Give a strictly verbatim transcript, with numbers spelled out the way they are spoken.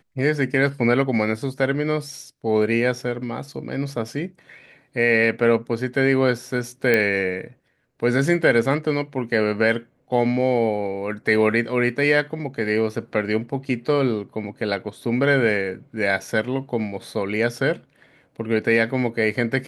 Y si quieres ponerlo como en esos términos, podría ser más o menos así. Eh, pero pues sí te digo, es este, pues es interesante, ¿no? Porque ver cómo, te digo, ahorita, ahorita ya como que digo, se perdió un poquito el, como que la costumbre de, de hacerlo como solía ser, porque ahorita ya como que hay gente